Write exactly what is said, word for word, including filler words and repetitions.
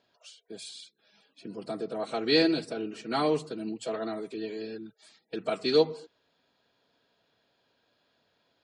pues es, es importante trabajar bien, estar ilusionados, tener muchas ganas de que llegue el, el partido.